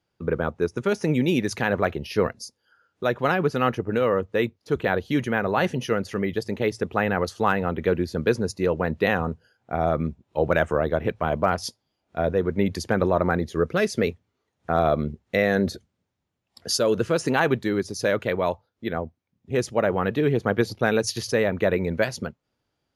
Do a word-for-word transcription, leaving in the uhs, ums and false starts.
A bit about this. The first thing you need is kind of like insurance. Like when I was an entrepreneur, they took out a huge amount of life insurance from me just in case the plane I was flying on to go do some business deal went down, um, or whatever, I got hit by a bus. Uh, they would need to spend a lot of money to replace me. Um, and so the first thing I would do is to say, okay, well, you know, here's what I want to do. Here's my business plan. Let's just say I'm getting investment.